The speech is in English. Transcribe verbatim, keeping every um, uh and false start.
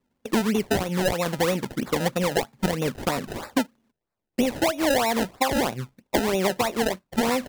even before I knew I wanted to go into teaching, if any of that kind of made sense. You said you were out of Poland. I mean, was that your parents'